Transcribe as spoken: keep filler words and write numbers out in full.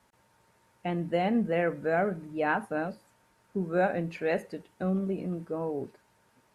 And then there were the others, who were interested only in gold.